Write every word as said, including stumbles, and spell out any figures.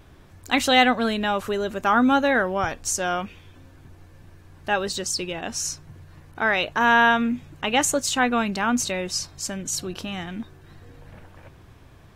Actually, I don't really know if we live with our mother or what, so that was just a guess. Alright, um, I guess let's try going downstairs, since we can.